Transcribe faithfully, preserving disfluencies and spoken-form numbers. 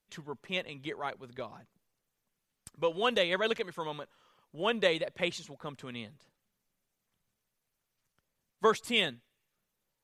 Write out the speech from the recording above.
to repent and get right with God. But one day, everybody look at me for a moment, one day that patience will come to an end. Verse ten,